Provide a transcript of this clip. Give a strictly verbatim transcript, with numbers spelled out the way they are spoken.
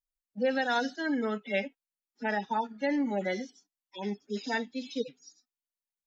They were also noted for Ogden models and specialty shapes.